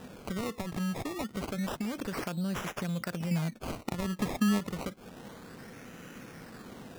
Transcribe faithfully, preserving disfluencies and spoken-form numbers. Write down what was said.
твой пальтомехонок просто не смотрит с одной системы координат, а вот ты смотришь